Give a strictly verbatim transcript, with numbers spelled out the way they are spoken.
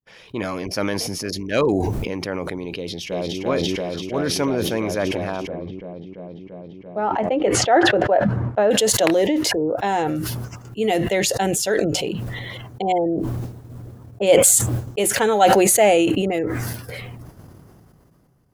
you know, in some instances, no internal communication strategy. What, what are some of the things that can happen? Well, I think it starts with what Bo just alluded to. Um, you know, there's uncertainty. And it's it's kind of like we say, you know,